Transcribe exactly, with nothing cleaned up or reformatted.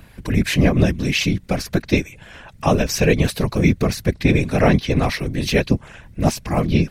поліпшення в найближчій перспективі. Але в середньостроковій перспективі гарантії нашого бюджету насправді